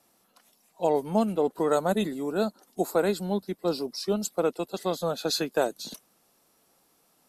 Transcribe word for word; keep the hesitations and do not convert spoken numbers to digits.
El món del programari lliure ofereix múltiples opcions per a totes les necessitats.